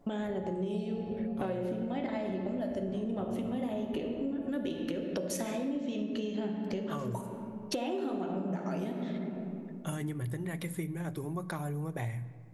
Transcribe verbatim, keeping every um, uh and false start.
Ma là tình yêu, rồi phim mới đây thì cũng là tình yêu, nhưng mà phim mới đây kiểu nó, nó bị kiểu tục sai với mấy phim kia ha, kiểu ừ. chán hơn mà mong đợi á. Ờ nhưng mà tính ra cái phim đó là tôi không có coi luôn á bà.